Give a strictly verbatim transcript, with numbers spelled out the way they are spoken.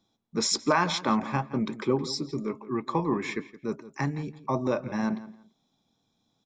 The splashdown happened closer to the recovery ship than any other man.